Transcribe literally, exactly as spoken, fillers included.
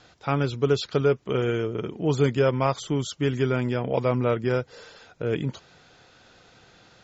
tanish bilish qilib o'ziga maxsus belgilangan odamlarga